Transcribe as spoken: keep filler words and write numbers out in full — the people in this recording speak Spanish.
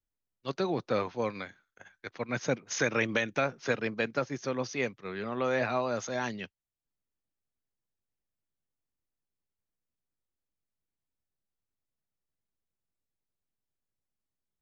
¿No te gusta Fortnite? Que Fortnite se, se reinventa, se reinventa así solo siempre. Yo no lo he dejado de hace años.